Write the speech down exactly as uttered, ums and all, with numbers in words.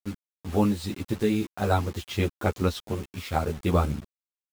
ووٚن زِ ابتدٲئی علامتہٕ چھِ قتلس کُن اِشارٕ دِوان۔